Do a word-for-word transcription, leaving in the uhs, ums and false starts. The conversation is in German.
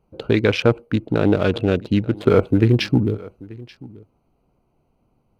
Trägerschaft bieten eine Alternative zur öffentlichen Schule.